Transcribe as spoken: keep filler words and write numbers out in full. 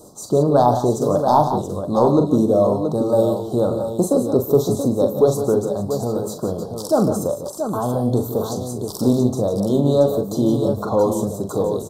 skin rashes or acne, low libido, delayed healing. This is deficiency that whispers until it screams. Number six, iron deficiency, leading to anemia, fatigue, and cold sensitivity.